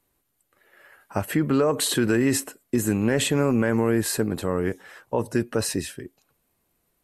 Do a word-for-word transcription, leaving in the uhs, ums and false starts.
A few blocks to the east is the National Memory Cemetery of the Pacific.